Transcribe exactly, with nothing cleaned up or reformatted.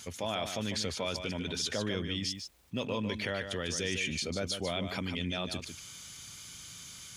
So far, our funding so far has been on the discovery of these, not on the characterization. So that's where I'm coming in now to